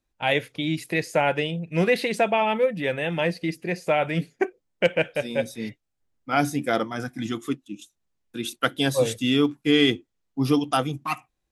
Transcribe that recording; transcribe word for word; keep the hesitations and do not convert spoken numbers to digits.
Aí eu fiquei estressado, hein? Não deixei isso abalar meu dia, né? Mas fiquei estressado, hein? Sim, sim. Mas assim, cara, mas aquele jogo foi triste. Triste pra quem Foi. assistiu, porque o jogo tava empatado.